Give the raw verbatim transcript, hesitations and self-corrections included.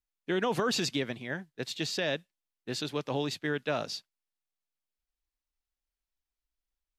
There are no verses given here. That's just said, this is what the Holy Spirit does.